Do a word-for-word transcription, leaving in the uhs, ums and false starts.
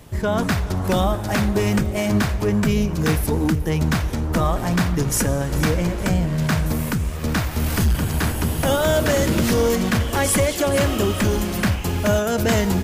Khóc có anh bên em, quên đi người phụ tình, có anh đừng sợ nhé em. Ở bên người ai sẽ cho em nụ cười, ở bên